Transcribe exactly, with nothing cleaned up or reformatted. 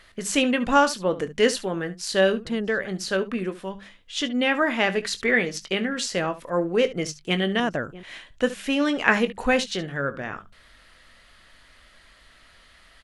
It seemed impossible that this woman, so tender and so beautiful, should never have experienced in herself or witnessed in another the feeling I had questioned her about.